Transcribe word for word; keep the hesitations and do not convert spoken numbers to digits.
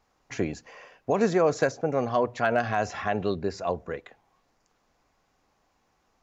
countries. What is your assessment on how China has handled this outbreak?